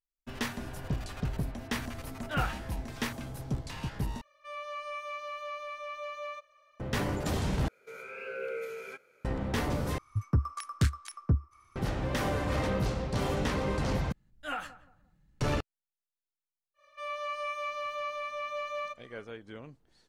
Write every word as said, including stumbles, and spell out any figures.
Hey guys, how you doing?